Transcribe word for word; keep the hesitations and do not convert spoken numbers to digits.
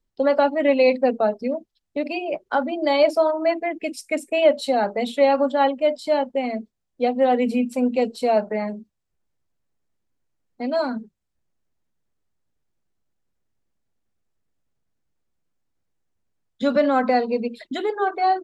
तो मैं काफी रिलेट कर पाती हूँ, क्योंकि अभी नए सॉन्ग में फिर किस किसके ही अच्छे आते हैं, श्रेया घोषाल के अच्छे आते हैं या फिर अरिजीत सिंह के अच्छे आते हैं, है ना। जुबिन नौटियाल के भी, जुबिन नौटियाल